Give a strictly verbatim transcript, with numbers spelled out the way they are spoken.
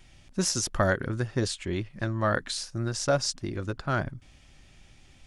This is part of the history and marks the necessity of the time.